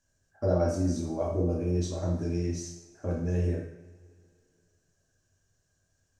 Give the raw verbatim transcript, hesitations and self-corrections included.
احمد عبد العزيز وعبد الله غيث وحمدي غيث، احمد ماهر.